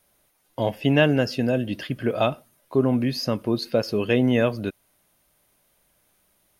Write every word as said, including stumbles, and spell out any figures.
En finale nationale du Triple-A, Columbus s'impose face aux Rainiers de